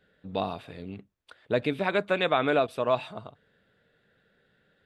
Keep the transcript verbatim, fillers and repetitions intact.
بقى فاهمني. لكن في حاجات تانية بعملها بصراحة.